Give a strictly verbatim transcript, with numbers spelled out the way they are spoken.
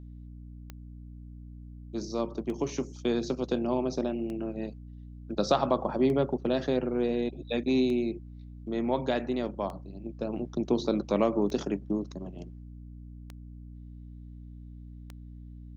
بالظبط، بيخشوا في صفة إن هو مثلا آه، أنت صاحبك وحبيبك، وفي الآخر آه، تلاقيه موجع الدنيا في بعض. يعني أنت ممكن توصل للطلاق وتخرب بيوت كمان يعني.